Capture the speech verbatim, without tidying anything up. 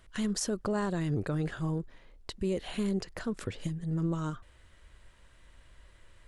I am so glad I am going home to be at hand to comfort him and Mamma.